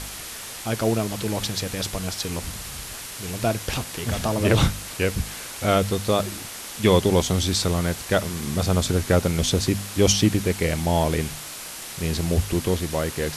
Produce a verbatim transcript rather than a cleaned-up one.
aika unelmatuloksen sieltä Espanjasta silloin. Milloin tää nyt pelattiinkaan talvella. Jep. Ää, tota, joo, tulos on siis sellainen, että kä- mä sanoisin, että käytännössä sit, jos City tekee maalin, niin se muuttuu tosi vaikeaksi